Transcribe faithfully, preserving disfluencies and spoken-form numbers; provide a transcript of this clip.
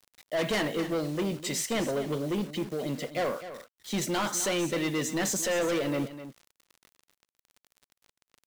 again, it will lead to scandal. It will lead people into error. He's not saying that it is necessarily an